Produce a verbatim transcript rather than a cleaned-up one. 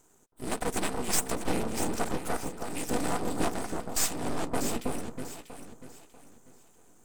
No pretenen establir un ferrocarril ni donar una declaració a la Vegueria.